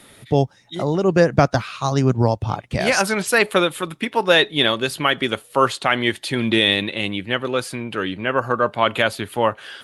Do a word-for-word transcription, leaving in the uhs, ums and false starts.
a little bit about the Hollywood Raw podcast. Yeah, I was going to say for the for the people that, you know, this might be the first time you've tuned in and you've never listened or you've never heard our podcast before,